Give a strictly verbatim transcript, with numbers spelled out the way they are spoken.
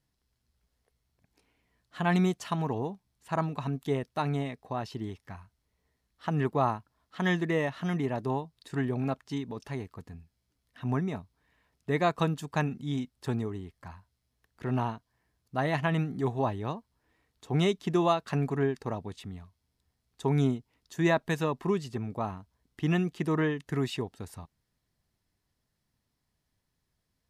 하나님이 참으로 사람과 함께 땅에 거하시리이까. 하늘과 하늘들의 하늘이라도 주를 용납지 못하겠거든. 하물며 내가 건축한 이 전이오리이까. 그러나 나의 하나님 여호와여, 종의 기도와 간구를 돌아보시며 종이 주의 앞에서 부르짖음과 비는 기도를 들으시옵소서.